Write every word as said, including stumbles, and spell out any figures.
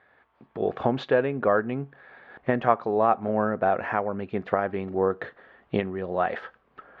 both homesteading, gardening, and talk a lot more about how we're making thriving work in real life.